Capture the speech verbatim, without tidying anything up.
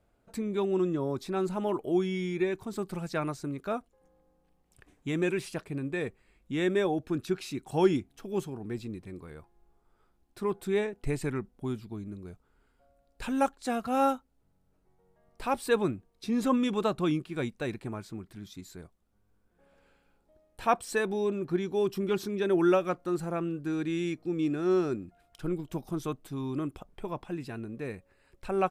같은 경우는요, 지난 삼월 오일에 콘서트를 하지 않았습니까? 예매를 시작했는데 예매 오픈 즉시 거의 초고속으로 매진이 된 거예요. 트로트의 대세를 보여주고 있는 거예요. 탈락자가 탑세븐, 진선미보다 더 인기가 있다, 이렇게 말씀을 드릴 수 있어요. 탑세븐 그리고 준결승전에 올라갔던 사람들이 꾸미는 전국 투어 콘서트는 파, 표가 팔리지 않는데 탈락